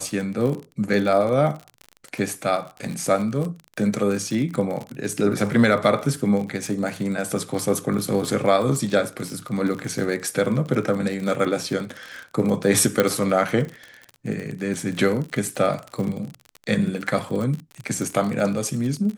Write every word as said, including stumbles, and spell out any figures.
siendo velada, que está pensando dentro de sí, como es, esa primera parte es como que se imagina estas cosas con los ojos cerrados y ya después es como lo que se ve externo, pero también hay una relación como de ese personaje, eh, de ese yo que está como en el cajón y que se está mirando a sí mismo.